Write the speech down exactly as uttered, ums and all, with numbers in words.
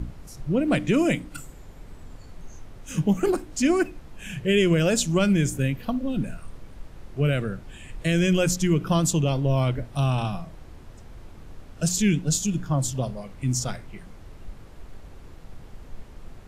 What am I doing? What am I doing? Anyway, let's run this thing. Come on now. Whatever. And then let's do a console.log. Uh, let's do let's do the console.log inside here.